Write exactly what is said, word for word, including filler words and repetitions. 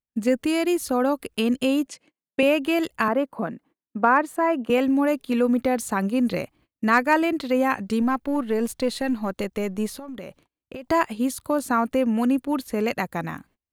ᱡᱟᱹᱛᱤᱭᱟᱹᱨᱤ ᱥᱚᱲᱚᱠ N H ᱯᱮᱜᱮᱞ ᱟᱨᱮ ᱠᱷᱚᱱ ᱵᱟᱨᱥᱟᱭ ᱜᱮᱞ ᱢᱚᱲᱮ ᱠᱤᱞᱳᱢᱤᱴᱟᱨ ᱥᱟᱹᱜᱤᱧ ᱨᱮ ᱱᱟᱜᱟᱞᱮᱱᱰ ᱨᱮᱭᱟᱜ ᱰᱤᱢᱟᱯᱩᱨ ᱨᱮᱞ ᱥᱴᱮᱥᱚᱱ ᱦᱚᱛᱮᱛᱮ ᱫᱤᱥᱚᱢ ᱨᱮ ᱮᱴᱟᱜ ᱦᱤᱸᱥ ᱠᱚ ᱥᱟᱣᱛᱮ ᱢᱚᱱᱤᱯᱩᱨ ᱥᱮᱞᱮᱫ ᱟᱠᱟᱱᱟ ᱾